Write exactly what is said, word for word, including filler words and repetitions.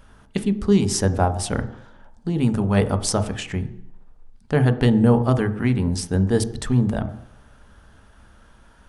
"If you please," said Vavasor, leading the way up Suffolk Street. There had been no other greetings than this between them.